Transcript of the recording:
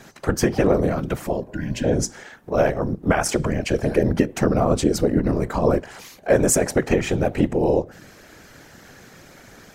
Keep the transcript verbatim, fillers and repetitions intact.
particularly on default branches, like, or master branch, I think in Git terminology is what you would normally call it. And this expectation that people